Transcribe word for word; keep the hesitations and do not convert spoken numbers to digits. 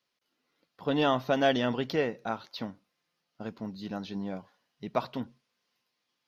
Prenez un fanal et un briquet, Ayrton, répondit l'ingénieur, et partons